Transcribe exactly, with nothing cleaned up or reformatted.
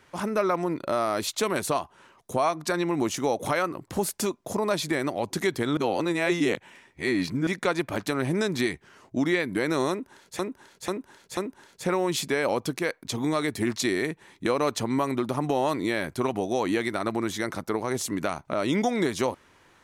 한 달 남은 어, 시점에서 과학자님을 모시고 과연 포스트 코로나 시대에는 어떻게 되느냐에 어디까지 발전을 했는지, 우리의 뇌는 선, 선, 선, 새로운 시대에 어떻게 적응하게 될지 여러 전망들도 한번 예, 들어보고 이야기 나눠보는 시간 갖도록 하겠습니다. 아, 인공뇌죠.